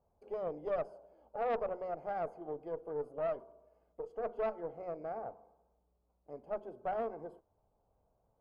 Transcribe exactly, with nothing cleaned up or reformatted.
Again, yes, all that a man has he will give for his life. But stretch out your hand now and touch his bone and his